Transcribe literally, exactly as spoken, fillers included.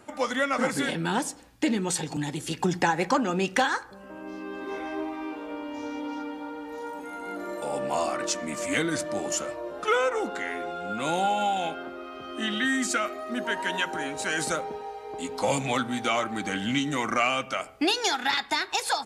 ¿Podrían haberse... ¿Problemas? ¿Tenemos alguna dificultad económica? Oh, Marge, mi fiel esposa. ¡Claro que no! Y Lisa, mi pequeña princesa. ¿Y cómo olvidarme del niño rata? ¿Niño rata? Eso